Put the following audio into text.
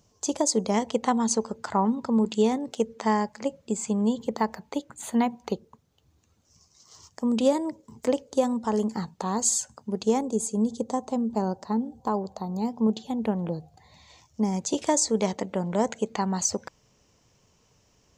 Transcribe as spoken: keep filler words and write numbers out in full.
Jika sudah, kita masuk ke Chrome, kemudian kita klik di sini, kita ketik Snaptik. Kemudian klik yang paling atas, kemudian di sini kita tempelkan tautannya, kemudian download. Nah, jika sudah terdownload, kita masuk